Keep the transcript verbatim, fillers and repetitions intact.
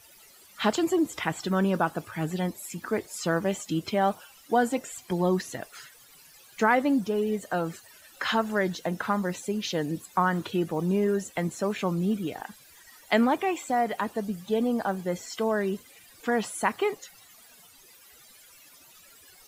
Hutchinson's testimony about the president's Secret Service detail was explosive, driving days of coverage and conversations on cable news and social media. And like I said at the beginning of this story, for a second,